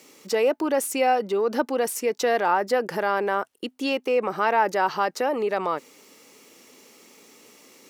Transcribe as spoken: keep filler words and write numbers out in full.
जयपुरस्य जोधपुरस्य च राजघराना इत्येते महाराजाः च निरमान्।